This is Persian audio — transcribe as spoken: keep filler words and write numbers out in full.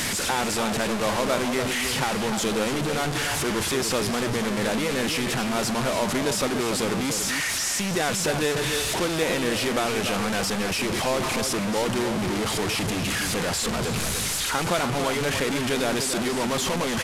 ارزان ترین راه‌ها برای کربن زدایی میدونن. به گفته سازمان بین‌المللی انرژی تنها از ماه آوریل سال دو هزار و بیست سی درصد کل انرژی برق جهان از انرژی پاک مثل باد و نیروی خورشیدی به دست اومده. همکارم همایون خیری اینجا در استودیو با ماست. همایون